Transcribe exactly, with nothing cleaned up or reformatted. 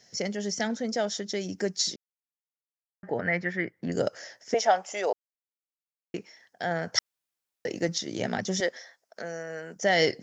现在就是乡村教师这一个职国内就是一个非常具有嗯、呃、的一个职业嘛，就是嗯、呃、在